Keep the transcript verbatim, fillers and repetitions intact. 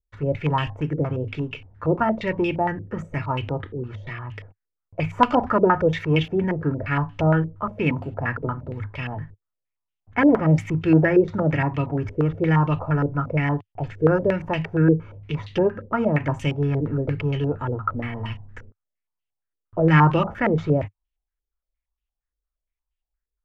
Férfi látszik derékig, kabát zsebében összehajtott újság. Egy szakadkabátos férfi nekünk háttal a fémkukákban turkál. Elegáns cipőbe és nadrágba bújt férfi lábak haladnak el egy földön fekvő és több a járdaszegélyen üldögélő alak mellett. A lábak felsiet